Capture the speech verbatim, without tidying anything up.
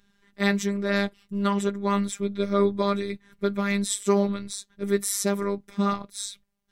entering there not at once with the whole body, but by instalments of its several parts.